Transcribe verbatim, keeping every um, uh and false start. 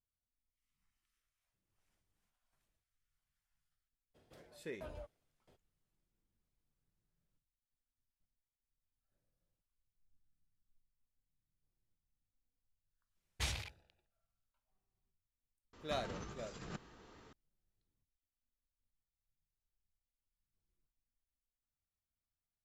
Sí. Claro, claro.